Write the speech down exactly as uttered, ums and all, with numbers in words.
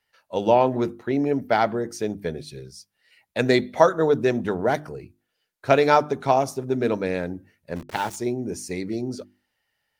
along with premium fabrics and finishes, and they partner with them directly, cutting out the cost of the middleman and passing the savings